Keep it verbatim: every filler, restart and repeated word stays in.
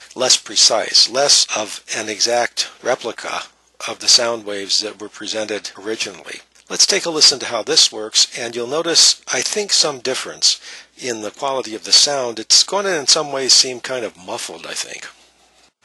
less precise, less of an exact replica of the sound waves that were presented originally. Let's take a listen to how this works, and you'll notice, I think, some difference in the quality of the sound. It's going to in some ways seem kind of muffled, I think.